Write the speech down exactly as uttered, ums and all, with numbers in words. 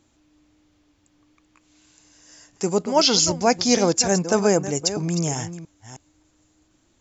ты вот можешь заблокировать рен тв блядь у меня